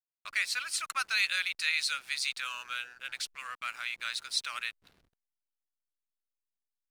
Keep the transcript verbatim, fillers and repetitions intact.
Okay, so let's talk about the early days of Visitome and, and explore about how you guys got started.